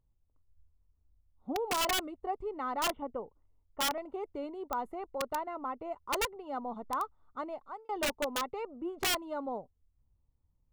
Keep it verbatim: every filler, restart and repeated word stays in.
હું મારા મિત્રથી નારાજ હતો કારણ કે તેની પાસે પોતાના માટે અલગ નિયમો હતા અને અન્ય લોકો માટે બીજા નિયમો.